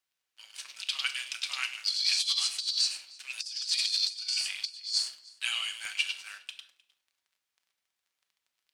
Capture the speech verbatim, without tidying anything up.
from the time, at the time, as his puns from the sixties and seventies. Now I imagine they're